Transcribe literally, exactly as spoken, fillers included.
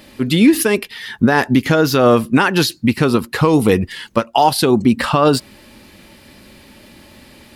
Do you think that because of, not just because of COVID, but also because